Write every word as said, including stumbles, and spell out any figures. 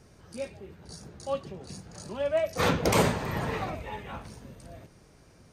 siete, ocho, nueve.